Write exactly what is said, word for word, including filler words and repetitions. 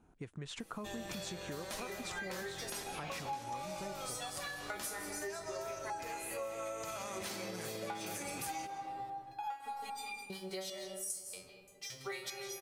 If Mister Cogley can secure apartments for us, I shall be more than grateful. Quickly changing conditions, drink,